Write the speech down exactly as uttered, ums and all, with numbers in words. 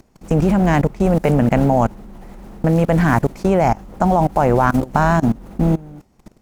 จริงที่ทำงานทุกที่มันเป็นเหมือนกันหมดมันมีปัญหาทุกที่แหละต้องลองปล่อยวางดูบ้างอืม